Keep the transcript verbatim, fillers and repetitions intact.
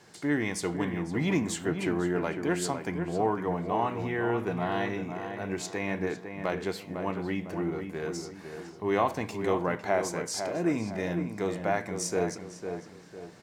experience of when you're reading scripture where you're like, there's something more going on here than I understand it by just one read through of this. But we often can go right past that. Studying then goes back and says,